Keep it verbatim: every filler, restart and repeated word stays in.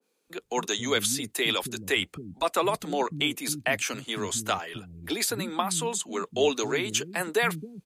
or the U F C tale of the tape, but a lot more eighties action hero style. Glistening muscles were all the rage, and their